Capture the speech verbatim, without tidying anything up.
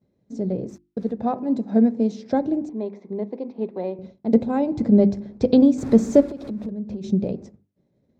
delays, with the Department of Home Affairs struggling to make significant headway and declining to commit to any specific implementation date.